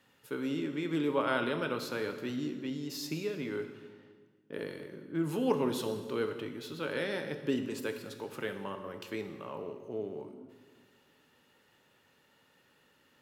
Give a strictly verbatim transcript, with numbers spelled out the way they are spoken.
För vi, vi vill ju vara ärliga med det och säga att vi, vi ser ju eh, ur vår horisont och övertygelse så är ett bibliskt äktenskap för en man och en kvinna. Och, och